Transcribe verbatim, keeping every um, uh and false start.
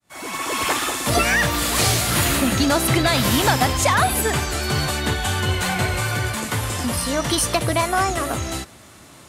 敵の少ない今がチャンス。仕置きしてくれないなら